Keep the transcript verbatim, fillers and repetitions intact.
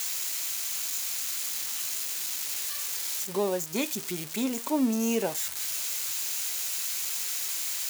голос дети перепели кумиров